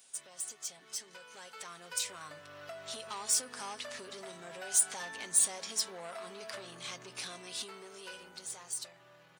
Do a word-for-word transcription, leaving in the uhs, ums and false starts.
best attempt to look like Donald Trump. He also called Putin a murderous thug and said his war on Ukraine had become a humiliating disaster.